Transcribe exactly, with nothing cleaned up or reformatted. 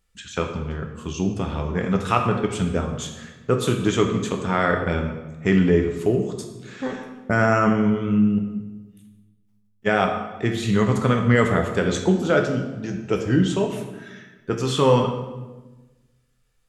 zichzelf dan weer gezond te houden. En dat gaat met ups en downs. Dat is dus ook iets wat haar uh, hele leven volgt. Um, ja, even zien hoor. Wat kan ik nog meer over haar vertellen? Ze komt dus uit die, die, dat Hunshof. Dat was zo